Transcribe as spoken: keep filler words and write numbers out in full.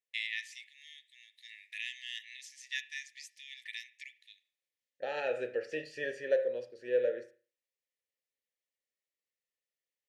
eh, así como, como con drama. No sé si ya te has visto El Gran Truco. Ah, The Prestige, sí, sí la conozco, sí, ya la he visto.